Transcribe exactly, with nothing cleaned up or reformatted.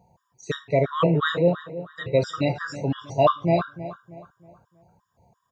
Se encargaron luego de personajes como Batman,